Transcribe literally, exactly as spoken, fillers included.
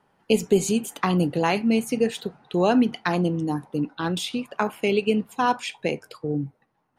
Es besitzt eine gleichmäßige Struktur mit einem nach der Anschicht auffälligen Farbspektrum.